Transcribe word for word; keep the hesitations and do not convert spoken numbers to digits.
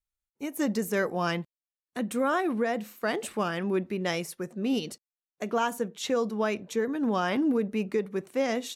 It's a dessert wine. A dry red French wine would be nice with meat. A glass of chilled white German wine would be good with fish.